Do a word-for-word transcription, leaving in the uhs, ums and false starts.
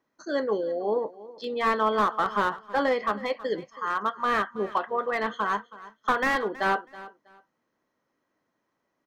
คือหนูกินยานอนหลับอะค่ะก็เลยทำให้ตื่นช้ามากๆหนูขอโทษด้วยนะคะคราวหน้าหนูจะ